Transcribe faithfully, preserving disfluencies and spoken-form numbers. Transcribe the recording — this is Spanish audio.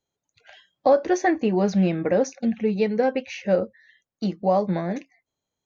Otros antiguos miembros, incluyendo a Big Show y Waltman,